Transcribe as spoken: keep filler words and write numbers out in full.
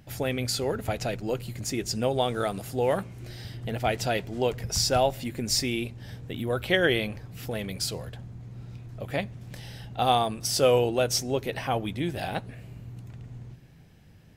flaming sword. If I type look, you can see it's no longer on the floor. And if I type look self, you can see that you are carrying flaming sword. Okay? Um, so let's look at how we do that.